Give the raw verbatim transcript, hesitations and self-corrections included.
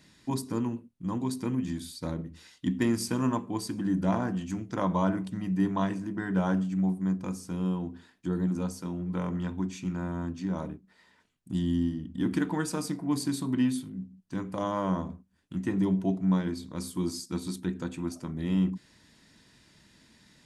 gostando, não gostando disso, sabe? E pensando na possibilidade de um trabalho que me dê mais liberdade de movimentação, de organização da minha rotina diária. E, e eu queria conversar assim com você sobre isso, tentar entender um pouco mais as suas, das suas expectativas também.